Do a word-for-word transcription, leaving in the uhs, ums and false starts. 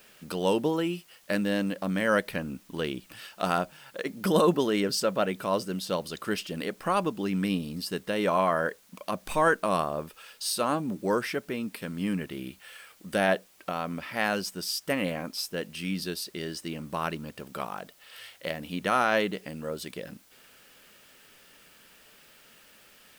globally and then Americanly. Uh, globally, if somebody calls themselves a Christian, it probably means that they are a part of some worshiping community that um, has the stance that Jesus is the embodiment of God, and he died and rose again.